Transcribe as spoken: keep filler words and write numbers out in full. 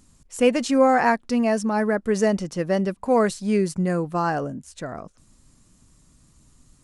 Say that you are acting as my representative and, of course, use no violence, Charles.